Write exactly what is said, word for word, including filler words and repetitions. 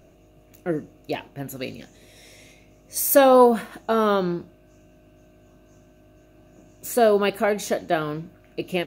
Or, yeah, Pennsylvania. So, um, so my card shut down. It can't